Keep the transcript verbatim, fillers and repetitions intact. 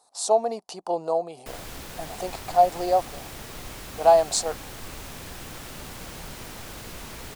So many people know me here and think kindly of me that I am certain